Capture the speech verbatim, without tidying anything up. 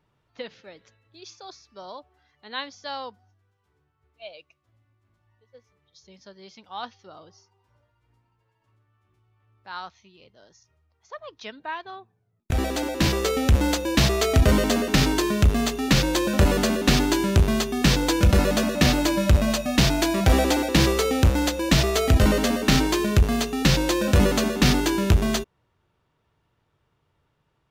different. He's so small, and I'm so big. This is interesting. So they're using Arthros. Battle theaters. Is that like gym battle?